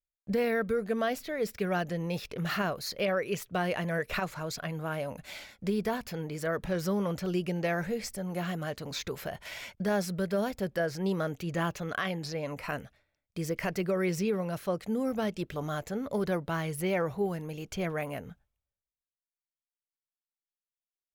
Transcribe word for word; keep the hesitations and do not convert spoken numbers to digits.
Der Bürgermeister ist gerade nicht im Haus. Er ist bei einer Kaufhauseinweihung. Die Daten dieser Person unterliegen der höchsten Geheimhaltungsstufe. Das bedeutet, dass niemand die Daten einsehen kann. Diese Kategorisierung erfolgt nur bei Diplomaten oder bei sehr hohen Militärrängen.